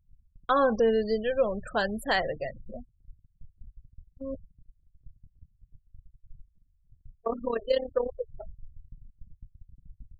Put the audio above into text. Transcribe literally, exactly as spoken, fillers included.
哦，对对对，这种川菜的感觉。嗯，我我今天中午